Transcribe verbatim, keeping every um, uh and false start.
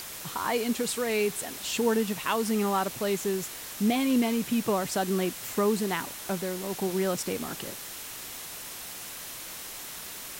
High interest rates and the shortage of housing in a lot of places, many, many people are suddenly frozen out of their local real estate market.